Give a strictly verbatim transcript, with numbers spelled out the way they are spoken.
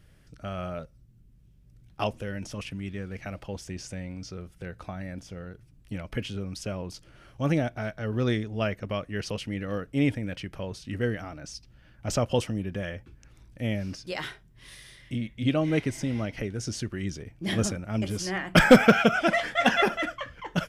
uh, out there in social media. They kind of post these things of their clients or, you know, pictures of themselves. One thing I, I really like about your social media or anything that you post, you're very honest. I saw a post from you today, and yeah, you, you don't make it seem like, hey, this is super easy. No, Listen, I'm it's just. Not.